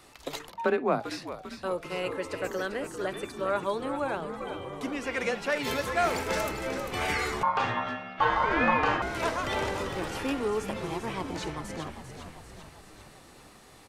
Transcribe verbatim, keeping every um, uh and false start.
But it works. Okay, Christopher Columbus, let's explore a whole new world. Give me a second to get changed, let's go! There are three rules that whatever happens, you must not.